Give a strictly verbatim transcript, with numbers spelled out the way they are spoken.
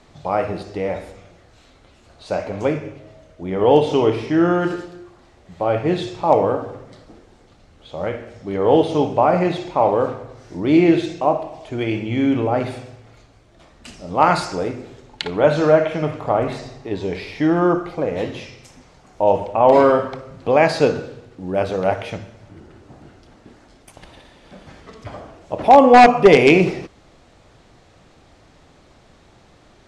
by his death. Secondly, we are also assured by his power, sorry, we are also by his power raised up to a new life. And lastly, the resurrection of Christ is a sure pledge of our blessed resurrection. Upon what day